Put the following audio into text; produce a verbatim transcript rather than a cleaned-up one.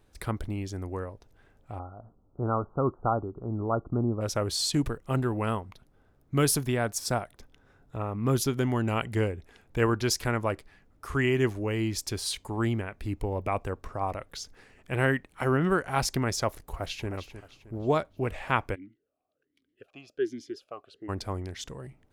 companies in the world. Uh, and I was so excited. And like many of us, I was super underwhelmed. Most of the ads sucked. Um, most of them were not good. They were just kind of like creative ways to scream at people about their products. And I, I remember asking myself the question of what would happen if these businesses focus more on telling their story?